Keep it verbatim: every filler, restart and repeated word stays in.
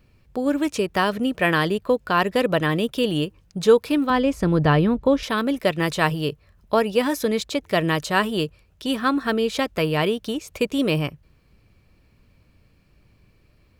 पूर्व चेतावनी प्रणाली को कारगर बनाने के लिए जोखिम वाले समुदायों को शामिल करना चाहिए और यह सुनिश्चित करना चाहिए कि हम हमेशा तैयारी की स्थिति में हैं।